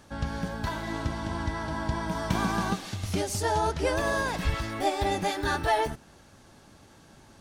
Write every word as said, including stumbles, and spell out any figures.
Oh, feels so good, better than my birthday.